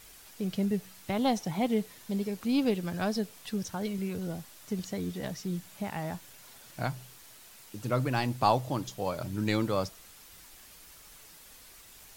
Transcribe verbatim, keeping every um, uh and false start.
det er en kæmpe ballast at have det, men det kan blive ved det, man også turde træde ind i livet og deltage i det og sige, her er jeg. Ja, det er nok min egen baggrund, tror jeg. Nu nævnte du også